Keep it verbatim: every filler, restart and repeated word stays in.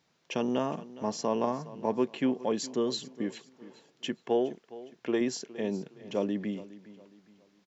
Chana Masala Barbecued Oysters with Chipotle Glaze and Jalebi